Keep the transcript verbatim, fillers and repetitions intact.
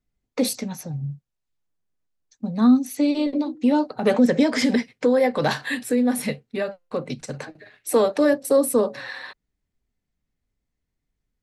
って知ってます？南西の琵琶湖、あ、ごめんなさい、琵琶湖じゃない、洞爺湖だ。すみません。琵琶湖って言っちゃった。そう、洞爺、そうそう。